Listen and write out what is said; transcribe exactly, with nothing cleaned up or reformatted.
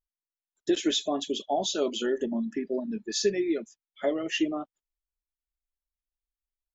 This response was also observed among people in the vicinity of Hiroshima.